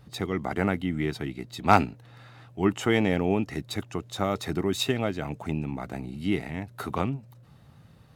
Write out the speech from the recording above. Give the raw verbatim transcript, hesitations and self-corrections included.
대책을 마련하기 위해서이겠지만 올 초에 내놓은 대책조차 제대로 시행하지 않고 있는 마당이기에 그건